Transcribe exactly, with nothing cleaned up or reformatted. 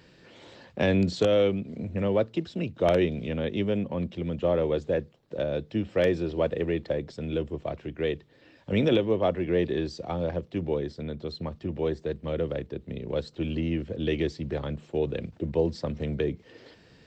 And so, you know, what keeps me going, you know, even on Kilimanjaro was that uh, two phrases, whatever it takes, and live without regret. I mean, the live without regret is I have two boys, and it was my two boys that motivated me, was to leave a legacy behind for them, to build something big.